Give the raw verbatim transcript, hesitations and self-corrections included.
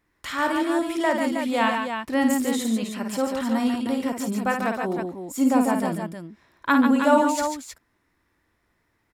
थारैनो Philadelphia train स्टेशननि खाथियाव थानाय रैखाथिनि बाथ्राखौ जिंगा जादों। आं बैयाव